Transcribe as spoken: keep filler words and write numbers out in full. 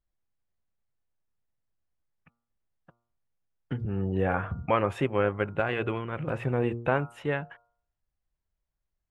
Mm, ya, bueno, sí, pues es verdad, yo tuve una relación a distancia